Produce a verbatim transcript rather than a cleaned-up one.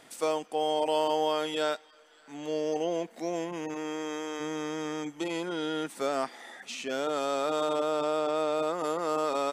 الفقر ويأمركم بالفحشاء